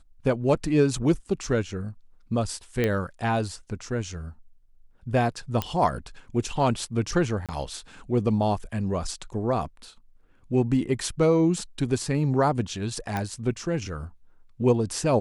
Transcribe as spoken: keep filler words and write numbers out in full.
that what is with the treasure must fare as the treasure, that the heart which haunts the treasure house where the moth and rust corrupt will be exposed to the same ravages as the treasure, will itself